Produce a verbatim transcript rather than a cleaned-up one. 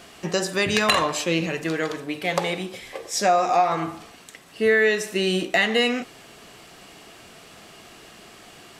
this video. I'll show you how to do it over the weekend maybe. So um, here is the ending.